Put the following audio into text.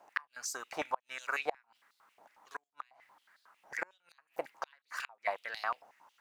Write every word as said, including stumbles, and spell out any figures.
อ่านหนังสือพิมพ์วันนี้หรือยังรู้ไหมเรื่องนั้นเป็นกลายเป็นข่าวใหญ่ไปแล้ว